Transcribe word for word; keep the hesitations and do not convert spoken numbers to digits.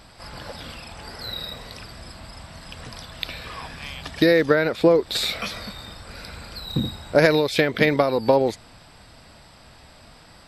Yay, Brad, it floats. I had a little champagne bottle of bubbles